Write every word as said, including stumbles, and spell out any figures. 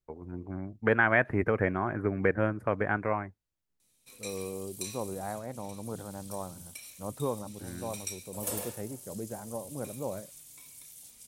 Ủa, bên iOS thì tôi thấy nó lại dùng bền hơn so với Android. Ờ, đúng rồi, vì iOS nó nó mượt hơn Android mà. Nó thường là một ừ. Android, mặc dù mặc dù tôi thấy thì kiểu bây giờ Android cũng mượt lắm rồi ấy.